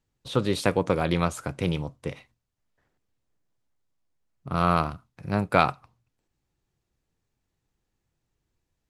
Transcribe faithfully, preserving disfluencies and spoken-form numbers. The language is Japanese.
所持したことがありますか？手に持って。ああ、なんか、